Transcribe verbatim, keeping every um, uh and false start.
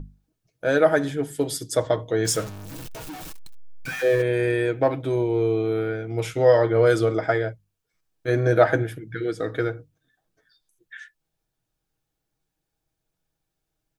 آه، الواحد يشوف فرصة سفر كويسة. آه، برضو آه، مشروع جواز ولا حاجة، لأن الواحد مش متجوز أو كده.